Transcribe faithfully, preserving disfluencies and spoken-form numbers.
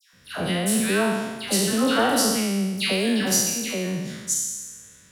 Og den anden hører, kan vi nu gøre det sådan en bane, altså, øh,